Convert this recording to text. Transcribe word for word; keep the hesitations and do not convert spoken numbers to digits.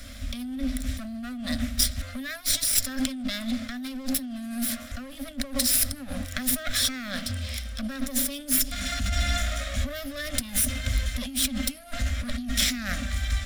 in the moment. When I was just stuck in bed, unable to move or even go to school, I thought hard about the things. What I've learned is that you should do what you can.